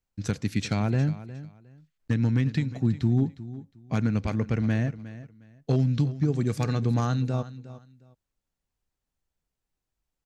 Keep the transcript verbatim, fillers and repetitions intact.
artificiale, nel momento in cui tu, o almeno parlo per me, ho un dubbio, voglio fare una domanda,